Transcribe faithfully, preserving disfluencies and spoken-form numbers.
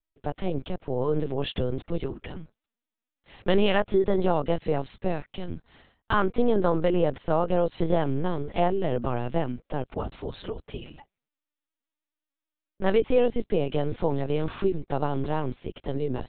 att tänka på under vår stund på jorden. Men hela tiden jagas vi av spöken, antingen de beledsagar oss för jämnan eller bara väntar på att få slå till. När vi ser oss i spegeln fångar vi en skymt av andra ansikten vi mött